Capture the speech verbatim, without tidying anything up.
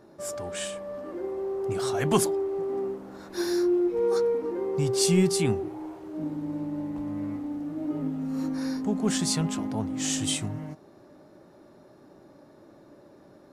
都是，你还不走？我，你接近我，不过是想找到你师兄。